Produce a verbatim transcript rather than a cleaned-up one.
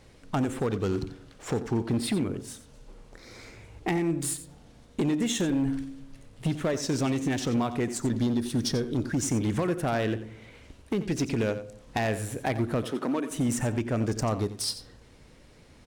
unaffordable for poor consumers. And in addition, the prices on international markets will be in the future increasingly volatile, in particular as agricultural commodities have become the target